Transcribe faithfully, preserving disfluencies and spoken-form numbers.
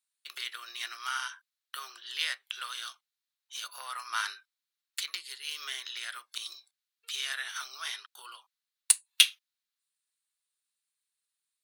ibedo nino ma dong liet loyo i oro man ki digri me liero piny pyere angwen kulo.